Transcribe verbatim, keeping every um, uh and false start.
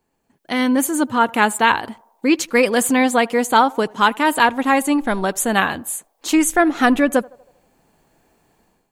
And this is a podcast ad. Reach great listeners like yourself with podcast advertising from Libsyn Ads. Choose from hundreds of